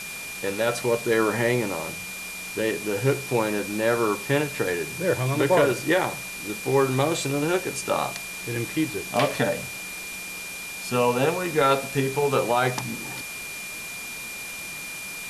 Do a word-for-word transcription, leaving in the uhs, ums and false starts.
and that's what they were hanging on. They, the hook point had never penetrated. They're hung on the bar. Because, yeah, the forward motion of the hook had stopped. It impedes it. Okay. So then we got the people that like